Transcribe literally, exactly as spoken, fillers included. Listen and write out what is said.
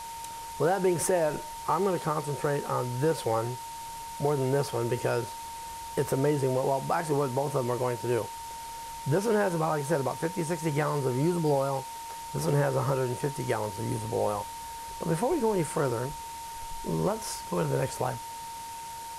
With that being said, I'm going to concentrate on this one more than this one because it's amazing what, well, actually what both of them are going to do. This one has about, like I said, about fifty, sixty gallons of usable oil. This one has one hundred fifty gallons of usable oil. But before we go any further, let's go to the next slide.